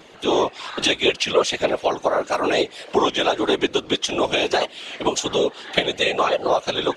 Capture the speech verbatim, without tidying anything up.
যে গেট ছিল সেখানে ফল্ট করার কারণে পুরো জেলা জুড়ে বিদ্যুৎ বিচ্ছিন্ন হয়ে যায় এবং শুধু ফেনীতে নয়, নোয়াখালী